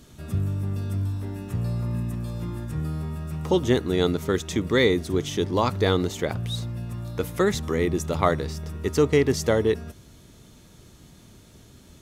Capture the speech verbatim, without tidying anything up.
Pull gently on the first two braids, which should lock down the straps. The first braid is the hardest. It's okay to start it